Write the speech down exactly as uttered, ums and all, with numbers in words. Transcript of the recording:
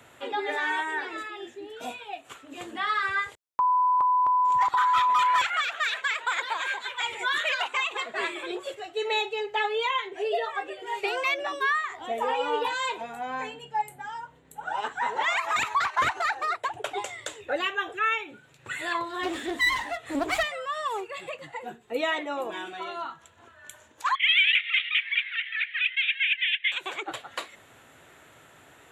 Ito ka na. Ang ganda ah. Kimegel daw yan. Tingnan mo nga. Sa'yo yan. Kay Nicole daw. Wala bang card? Wala bang card. Buksan mo. Ayan o.